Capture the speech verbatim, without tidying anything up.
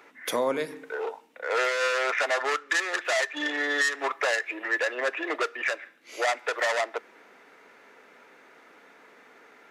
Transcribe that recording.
Tole. Sana booddee sa'aatii murtaa'e fi nuyi dhanii matii nu gadhiisan wanta biraa wanta